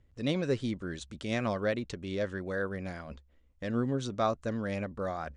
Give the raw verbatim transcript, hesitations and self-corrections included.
The name of the Hebrews began already to be everywhere renowned, and rumors about them ran abroad.